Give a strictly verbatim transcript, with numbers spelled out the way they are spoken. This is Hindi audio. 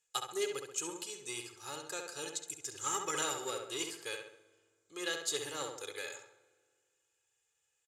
अपने बच्चों की देखभाल का खर्च इतना बढ़ा हुआ देखकर मेरा चेहरा उतर गया।